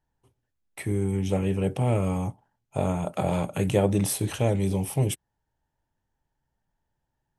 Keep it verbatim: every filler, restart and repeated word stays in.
que j'arriverai pas à, à, à, à garder le secret à mes enfants. Et